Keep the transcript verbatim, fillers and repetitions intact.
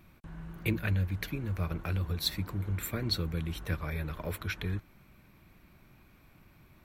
In einer Vitrine waren alle Holzfiguren fein säuberlich der Reihe nach aufgestellt.